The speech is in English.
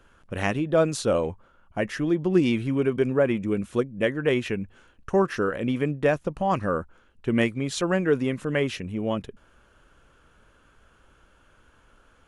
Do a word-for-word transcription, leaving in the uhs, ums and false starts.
But had he done so, I truly believe he would have been ready to inflict degradation, torture, and even death upon her to make me surrender the information he wanted.